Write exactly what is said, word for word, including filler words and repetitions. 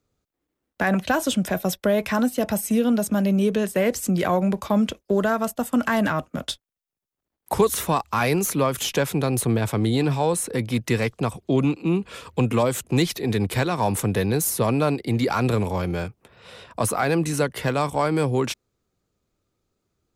Bei einem klassischen Pfefferspray kann es ja passieren, dass man den Nebel selbst in die Augen bekommt oder was davon einatmet. Kurz vor eins läuft Steffen dann zum Mehrfamilienhaus. Er geht direkt nach unten und läuft nicht in den Kellerraum von Dennis, sondern in die anderen Räume. Aus einem dieser Kellerräume holt